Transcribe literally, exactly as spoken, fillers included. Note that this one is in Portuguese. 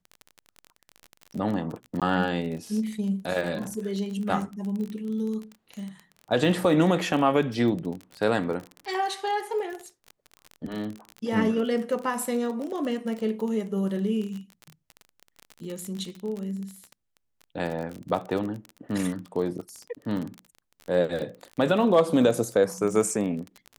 Não lembro, mas... Enfim, é, a cervejinha demais, tá. Tava muito louca. A gente foi numa que chamava Dildo, você lembra? É, eu acho que foi essa mesmo. Hum, e hum. aí eu lembro que eu passei em algum momento naquele corredor ali e eu senti coisas. É, bateu, né? Hum, coisas. Hum. É, mas eu não gosto muito dessas festas, assim,